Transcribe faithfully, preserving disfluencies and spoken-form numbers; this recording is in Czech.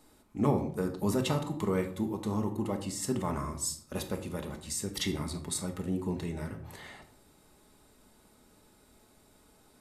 No, od začátku projektu, od toho roku dva tisíce dvanáct, respektive dva tisíce třináct, jsme poslali první kontejner,